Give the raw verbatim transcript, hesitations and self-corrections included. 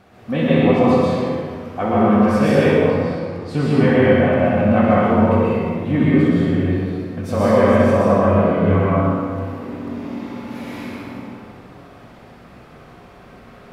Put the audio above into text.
Maybe it wasn't so sweet. I wouldn't like to say that it wasn't. Sue carried that and never got working. You used to read it, and so I guess that's all I had to do.